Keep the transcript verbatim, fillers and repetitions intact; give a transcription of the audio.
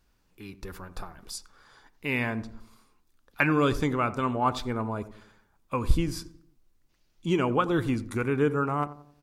eight different times. And I didn't really think about it. Then I'm watching it. I'm like, oh, he's, you know, whether he's good at it or not,